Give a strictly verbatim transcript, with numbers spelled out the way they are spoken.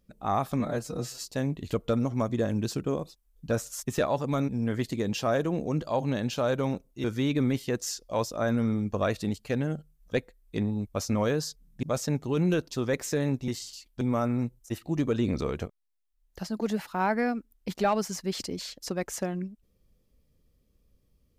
Aachen als Assistent, ich glaube dann nochmal wieder in Düsseldorf. Das ist ja auch immer eine wichtige Entscheidung und auch eine Entscheidung, ich bewege mich jetzt aus einem Bereich, den ich kenne, weg in was Neues. Was sind Gründe zu wechseln, die, ich, die man sich gut überlegen sollte? Das ist eine gute Frage. Ich glaube, es ist wichtig zu wechseln.